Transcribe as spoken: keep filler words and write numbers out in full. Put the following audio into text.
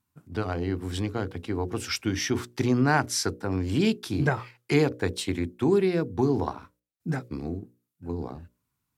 Да, и возникают такие вопросы, что еще в тринадцатом веке да. эта территория была. Да. Ну, была.